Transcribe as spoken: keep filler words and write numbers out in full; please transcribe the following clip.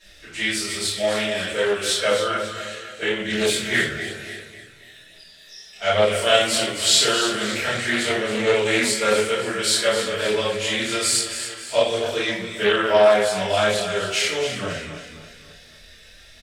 of Jesus this morning, and if they were discovered, they would be disappeared. I have other friends who have served in countries over the Middle East that if it were discovered that they love Jesus publicly, their lives and the lives of their children